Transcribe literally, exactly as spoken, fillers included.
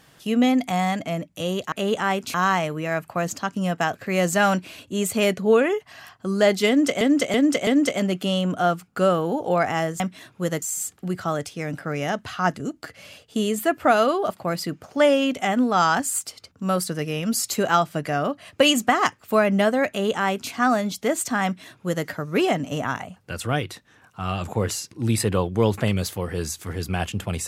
human and an A I. We are, of course, talking about Korea's own Lee Se-dol, legend and and and in the game of Go, or as with a we call it here in Korea, Baduk. He's the pro, of course, who played and lost most of the games to AlphaGo, but he's back for another A I challenge, this time with a Korean A I. That's right. Uh, of course, Lee Se-dol, world famous for his for his match in twenty